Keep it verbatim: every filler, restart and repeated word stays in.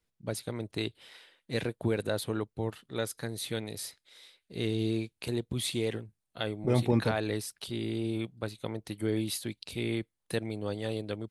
básicamente eh, recuerda solo por las canciones eh, que le pusieron. Hay Buen punto. musicales que básicamente yo he visto y que termino añadiendo a mi